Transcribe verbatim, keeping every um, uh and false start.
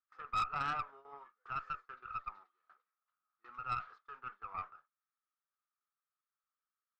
से भागा है वो विरासत से भी खत्म हो गया। ये मेरा स्टैंडर्ड जवाब है।